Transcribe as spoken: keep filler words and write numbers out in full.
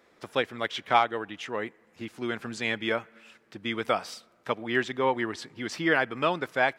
the flight from like Chicago or Detroit. He flew in from Zambia to be with us. A couple of years ago, we were, he was here, and I bemoaned the fact